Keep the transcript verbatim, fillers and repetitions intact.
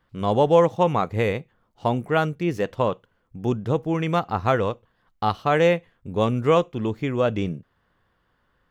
নৱবৰ্ষ মাঘে সংক্ৰান্তি জেঠত বুদ্ধ পূৰ্ণিমা আহাৰত আষাড়ে গন্দ্ৰ তুলসী ৰোৱা দিন